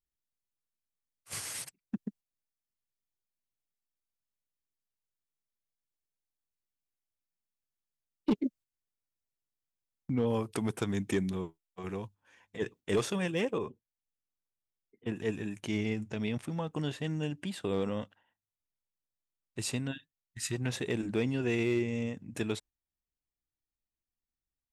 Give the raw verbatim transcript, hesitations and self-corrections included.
No, tú me estás mintiendo, bro. El, el oso melero. El, el, el que también fuimos a conocer en el piso, bro. Ese no, ese no es el dueño de, de los...